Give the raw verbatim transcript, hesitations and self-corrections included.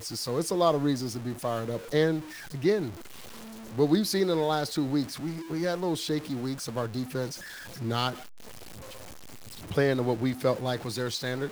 So it's a lot of reasons to be fired up. And again, what we've seen in the last two weeks, we, we had little shaky weeks of our defense not playing to what we felt like was their standard.